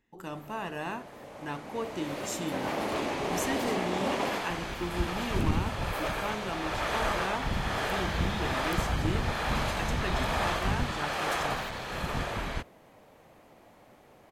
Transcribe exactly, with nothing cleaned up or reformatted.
Kampala na kote nchini. Museveni alituhumiwa kupanga mashtaka dhidi ya Besigye katika jitihada za